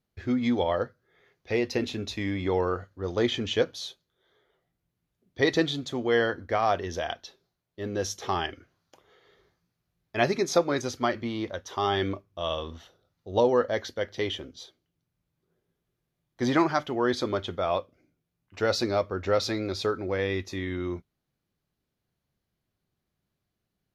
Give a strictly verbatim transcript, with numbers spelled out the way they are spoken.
who you are. Pay attention to your relationships. Pay attention to where God is at in this time. And I think in some ways this might be a time of lower expectations. Because you don't have to worry so much about dressing up or dressing a certain way to